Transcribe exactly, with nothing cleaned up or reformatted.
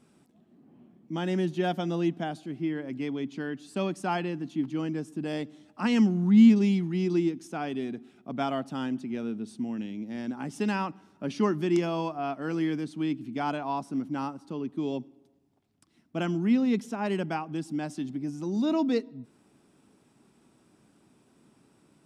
My name is Jeff. I'm the lead pastor here at Gateway Church. So excited that you've joined us today. I am really, really excited about our time together this morning. And I sent out a short video uh, earlier this week. If you got it, awesome. If not, it's totally cool. But I'm really excited about this message because it's a little bit